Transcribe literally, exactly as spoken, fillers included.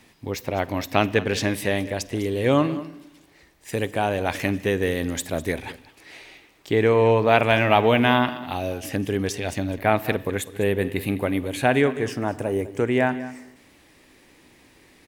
vuestra constante presencia en Castilla y León, cerca de la gente de nuestra tierra. Quiero dar la enhorabuena al Centro de Investigación del Cáncer por este veinticinco aniversario, que es una trayectoria